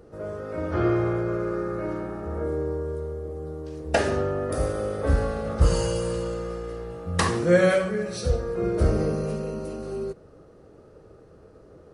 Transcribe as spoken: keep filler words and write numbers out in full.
There is a